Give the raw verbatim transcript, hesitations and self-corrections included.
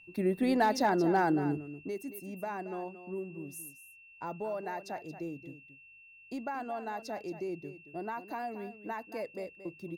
okirikiri na-acha anụnụ anụnụ n'etiti ibe anọ rhombus abụọ na-acha edo edo. Ibe anọ na-acha edo edo nọ n'aka nri n'aka ekpe okirikiri.